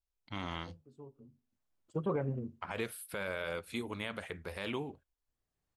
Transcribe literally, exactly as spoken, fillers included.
امم. صوته جميل. عارف، آه، في اغنيه بحبها له.